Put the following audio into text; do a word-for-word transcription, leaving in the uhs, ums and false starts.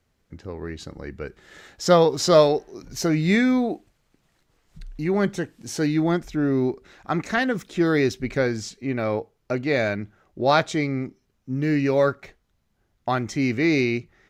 until recently. But so so so you you went to so you went through. I'm kind of curious because, you know, again, watching New York on T V,